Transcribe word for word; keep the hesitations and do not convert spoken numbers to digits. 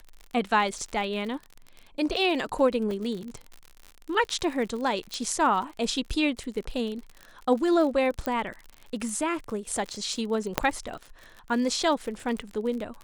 advised Diana, and Anne accordingly leaned. Much to her delight, she saw, as she peered through the pane, a willow-ware platter, exactly such as she was in quest of, on the shelf in front of the window.